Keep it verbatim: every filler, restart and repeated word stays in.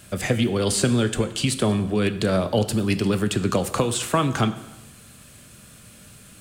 of heavy oil, similar to what Keystone would uh, ultimately deliver to the Gulf Coast from com-